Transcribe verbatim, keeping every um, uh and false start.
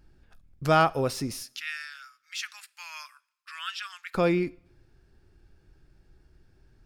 و اواسیس که میشه گفت با گرانژ آمریکایی